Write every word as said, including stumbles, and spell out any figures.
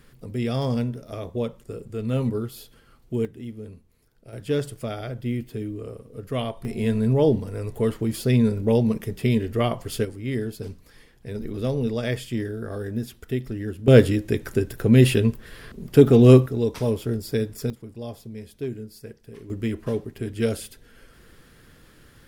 beyond uh, what the, the numbers would even uh, justify due to uh, a drop in enrollment. And, of course, we've seen enrollment continue to drop for several years, and, and it was only last year, or in this particular year's budget, that, that the commission took a look a little closer and said, since we've lost so many students, that it would be appropriate to adjust